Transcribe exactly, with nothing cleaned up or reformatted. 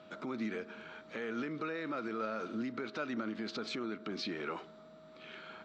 come dire, è l'emblema della libertà di manifestazione del pensiero.